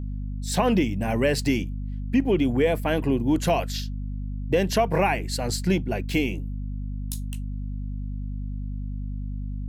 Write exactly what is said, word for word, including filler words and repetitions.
Sunday na rest day. People dey wear fine clothes go church, then chop rice and sleep like king.